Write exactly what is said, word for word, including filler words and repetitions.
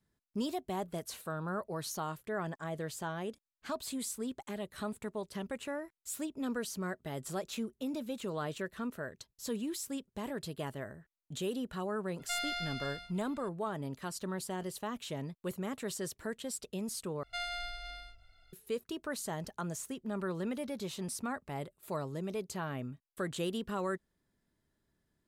Need a bed that's firmer or softer on either side? Helps you sleep at a comfortable temperature? Sleep Number Smart Beds let you individualize your comfort, so you sleep better together. J D Power ranks Sleep Number number one in customer satisfaction with mattresses purchased in-store. fifty percent on the Sleep Number Limited Edition Smart Bed for a limited time. For J D Power